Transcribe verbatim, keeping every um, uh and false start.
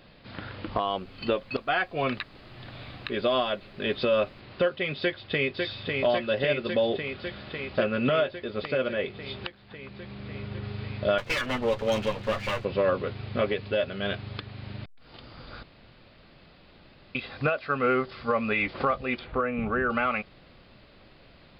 Um, the the back one is odd. It's a thirteen sixteenths on the head of the bolt, and the nut is a seven eighths. Uh, I can't remember what the ones on the front circles are, but I'll get to that in a minute. Nuts removed from the front leaf spring rear mounting.